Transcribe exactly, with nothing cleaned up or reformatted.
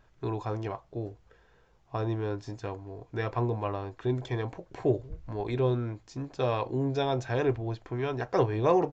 으로 가는 게 맞고, 아니면 진짜 뭐 내가 방금 말한 그랜드 캐니언 폭포 뭐 이런 진짜 웅장한 자연을 보고 싶으면 약간 외곽으로